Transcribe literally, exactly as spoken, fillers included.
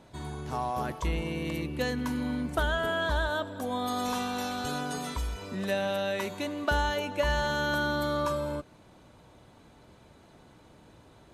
thọ trì kinh pháp hoa, lời kinh bay cao